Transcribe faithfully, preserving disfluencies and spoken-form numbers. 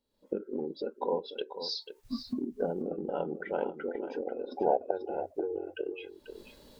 It moves acoustics. Then when I'm trying to enjoy a snap and have no attention.